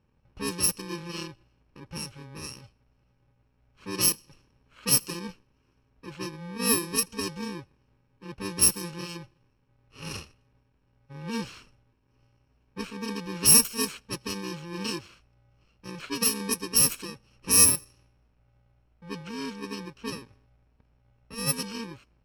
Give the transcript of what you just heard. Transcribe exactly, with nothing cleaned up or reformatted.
Play back in the video and pause for water. For that second, it's like, whoa, what did I do? And play back in the video. Release. This is going to be disastrous, but then there's release. And see that we make it extra. The Jews were going to kill. All the Jews.